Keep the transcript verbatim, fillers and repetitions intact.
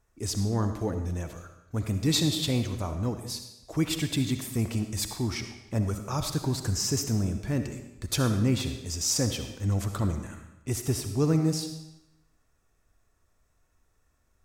is more important than ever. When conditions change without notice, quick strategic thinking is crucial. And with obstacles consistently impending, determination is essential in overcoming them. It's this willingness